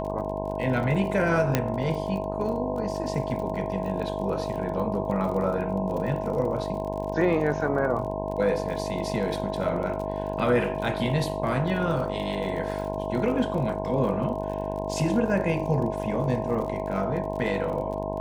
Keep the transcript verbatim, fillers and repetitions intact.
En la América de México, ¿es ese equipo que tiene el escudo así redondo con la bola del mundo dentro o algo así? Sí, ese mero. Puede ser, sí, sí, he escuchado hablar. A ver, aquí en España, eh, yo creo que es como en todo, ¿no? Sí es verdad que hay corrupción dentro de lo que cabe, pero